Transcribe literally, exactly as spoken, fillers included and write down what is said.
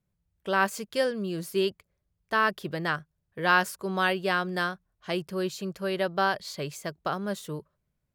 classical music ꯇꯥꯈꯤꯕꯅ ꯔꯥꯖꯀꯨꯃꯥꯔ ꯌꯥꯝꯅ ꯍꯩꯊꯣꯏ ꯁꯤꯡꯊꯣꯏꯔꯕ ꯁꯩꯁꯛꯄ ꯑꯃꯁꯨ